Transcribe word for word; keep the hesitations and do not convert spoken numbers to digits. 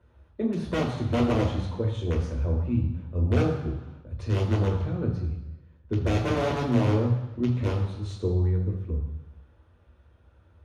In response to Gilgamesh's question as to how he, a mortal, attained immortality, the Babylonian lawyer recounts the story of the flood.